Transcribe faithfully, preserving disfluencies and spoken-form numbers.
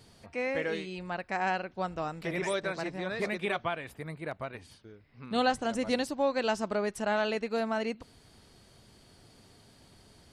Pero y, y marcar cuanto antes. ¿Qué tipo de transiciones? Tienen que ir a pares, tienen que ir a pares. Sí. No, las transiciones supongo que las aprovechará el Atlético de Madrid.